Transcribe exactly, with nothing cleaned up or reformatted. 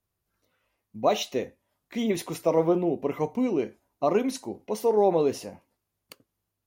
Бачте, київську старовину прихопили, а римську посоромилися